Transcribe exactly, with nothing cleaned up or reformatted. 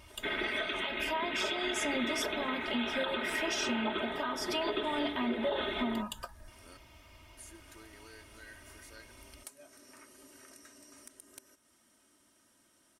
Attractions in this park include fishing, a casting pond, and a dog park.